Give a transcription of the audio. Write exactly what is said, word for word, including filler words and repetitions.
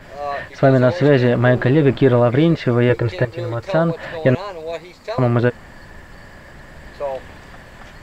С вами на связи моя коллега Кира Лаврентьева, я Константин Мацан. Я...